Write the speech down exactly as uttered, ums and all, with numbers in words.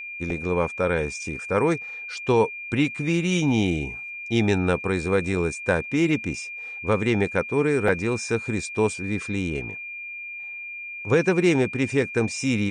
или глава вторая, стих второй, что при Квиринии именно производилась та перепись, во время которой родился Христос в Вифлееме. В это время префектом Сирии